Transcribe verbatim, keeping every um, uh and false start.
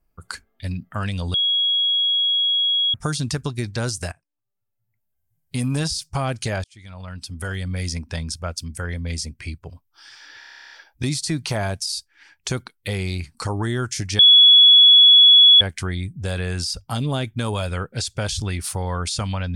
work and earning a living. A person typically does that. In this podcast, you're going to learn some very amazing things about some very amazing people. These two cats took a career trajectory that is unlike no other, especially for someone in